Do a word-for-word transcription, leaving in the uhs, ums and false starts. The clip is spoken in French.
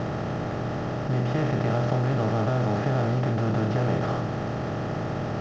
Les pièces étaient rassemblées dans un vase en céramique de de diamètre.